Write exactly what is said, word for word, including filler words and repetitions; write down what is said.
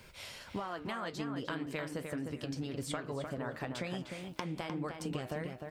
while acknowledging the unfair systems we continue to struggle with in our country, and then work together